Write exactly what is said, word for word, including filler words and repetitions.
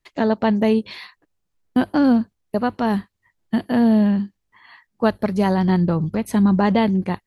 Kalau pantai, heeh, gak apa-apa. Heeh. Kuat perjalanan dompet sama badan, Kak.